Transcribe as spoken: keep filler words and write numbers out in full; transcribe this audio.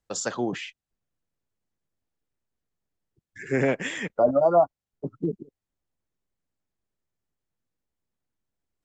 فسخوش. يعني انا